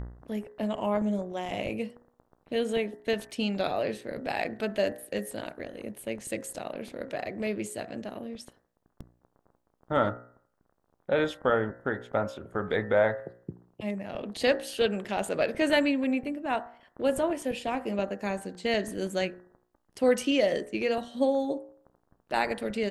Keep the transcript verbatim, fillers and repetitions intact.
like an arm and a leg. It was like fifteen dollars for a bag, but that's it's not really. It's like six dollars for a bag, maybe seven dollars. Huh. That is pretty pretty expensive for a big bag. I know. Chips shouldn't cost that much. Because I mean, when you think about what's always so shocking about the cost of chips is like tortillas. You get a whole bag of tortillas